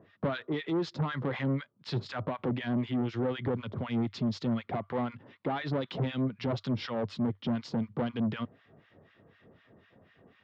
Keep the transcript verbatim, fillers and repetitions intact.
but it is time for him to step up again. He was really good in the twenty eighteen Stanley Cup run. Guys like him, Justin Schultz, Nick Jensen, Brendan Dillon,